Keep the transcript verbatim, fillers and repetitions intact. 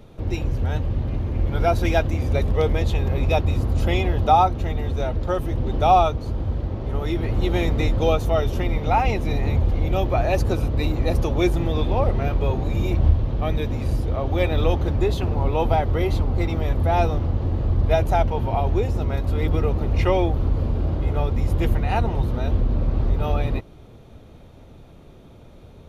things, man. You know, that's why you got these, like the brother mentioned, you got these trainers, dog trainers that are perfect with dogs. You know, even even they go as far as training lions, and, and you know, but that's because that's the wisdom of the Lord, man. But we, under these, uh, we're in a low condition or low vibration, we can't even fathom that type of uh, wisdom, man, to be able to control, you know, these different animals, man. You know, and